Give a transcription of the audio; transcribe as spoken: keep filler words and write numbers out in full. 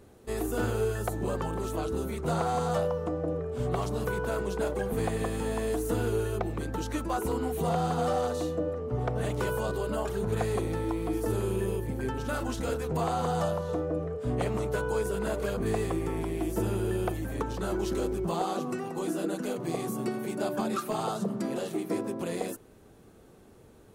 O amor nos faz levitar, nós levitamos na conversa. Momentos que passam num flash, em que a foto não regressa. Vivemos na busca de paz, é muita coisa na cabeça. Vivemos na busca de paz, muita coisa na cabeça. Na vida há várias fases, não queiras viver depressa.